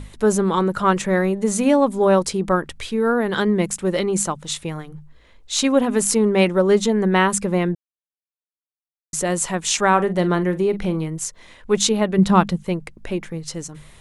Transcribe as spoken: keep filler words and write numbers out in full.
bosom, on the contrary, the zeal of loyalty burnt pure and unmixed with any selfish feeling. She would have as soon made religion the mask of ambition as have shrouded them under the opinions which she had been taught to think patriotism.